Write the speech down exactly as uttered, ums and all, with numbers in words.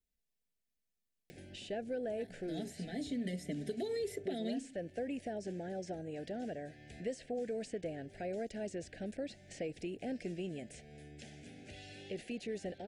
Chevrolet Cruze. Nossa, imagina, deve ser muito bom esse pão, hein? With less than thirty thousand miles on the odometer, this four-door sedan prioritizes comfort, safety, and convenience. It features an